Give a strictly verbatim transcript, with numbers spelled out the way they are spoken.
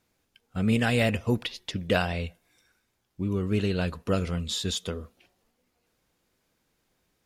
I mean, I had hoped to die. We were really like brother and sister.